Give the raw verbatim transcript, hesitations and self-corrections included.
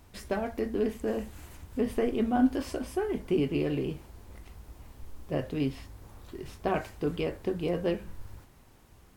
started with the with the Imanta Society, really, that we start to get together